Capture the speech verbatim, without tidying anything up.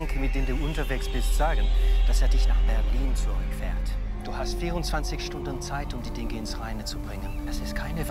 mit dem du unterwegs bist, sagen, dass er dich nach Berlin zurückfährt. Du hast vierundzwanzig Stunden Zeit, um die Dinge ins Reine zu bringen. Es ist keine